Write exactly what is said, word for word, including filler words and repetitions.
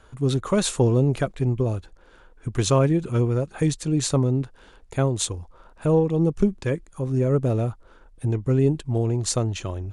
It was a crestfallen Captain Blood who presided over that hastily summoned council held on the poop deck of the Arabella in the brilliant morning sunshine.